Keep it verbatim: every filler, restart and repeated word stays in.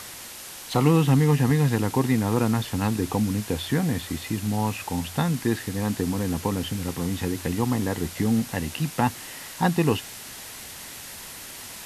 Saludos amigos y amigas de la Coordinadora Nacional de Comunicaciones. Y sismos constantes generan temor en la población de la provincia de Caylloma, en la región Arequipa, ante los